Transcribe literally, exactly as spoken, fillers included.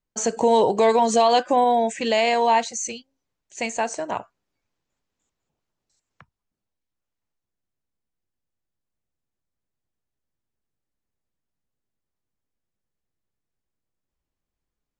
Nossa, com o gorgonzola com filé eu acho assim sensacional.